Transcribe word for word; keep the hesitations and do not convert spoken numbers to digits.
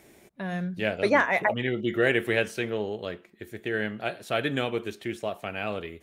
Um, yeah, but yeah, be, I, I mean, it would be great if we had single, like if Ethereum, I, so I didn't know about this two slot finality.